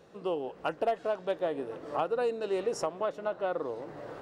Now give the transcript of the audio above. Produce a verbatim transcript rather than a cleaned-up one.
ಒಂದು ಅಟ್ರಾಕ್ಟ್ ಆಗಬೇಕಾಗಿದೆ. ಅದರ ಹಿನ್ನೆಲೆಯಲ್ಲಿ ಸಂಭಾಷಣಾಕಾರರು